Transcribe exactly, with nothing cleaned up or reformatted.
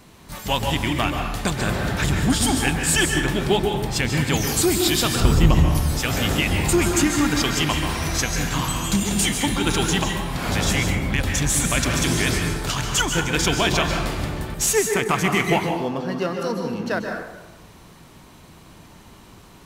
网页浏览，当然还有无数人羡慕的目光。想拥有最时尚的手机吗？想体验最尖端的手机吗？想听它独具风格的手机吗？只需两千四百九十九元，它就在你的手腕上。现在打进电话，我们还将赠送您价值。